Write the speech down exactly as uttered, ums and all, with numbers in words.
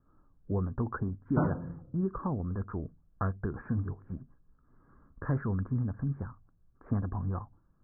我们都可以借着依靠我们的主而得胜有余。开始我们今天的分享，亲爱的朋友，